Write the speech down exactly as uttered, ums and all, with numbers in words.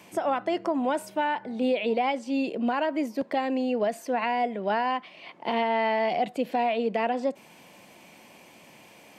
سأعطيكم وصفة لعلاج مرض الزكام والسعال وارتفاع درجة